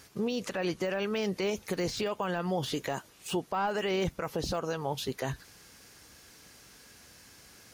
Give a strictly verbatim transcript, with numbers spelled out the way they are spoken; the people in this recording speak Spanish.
Mitra literalmente creció con la música. Su padre es profesor de música.